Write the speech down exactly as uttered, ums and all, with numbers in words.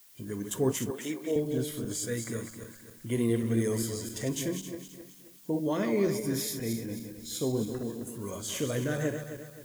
They would torture people just for the sake of getting everybody else's attention. But why is this statement so important for us? Should I not have